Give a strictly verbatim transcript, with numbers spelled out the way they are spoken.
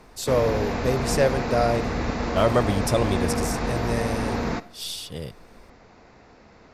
So baby seven died. I remember you telling me this. And then shit.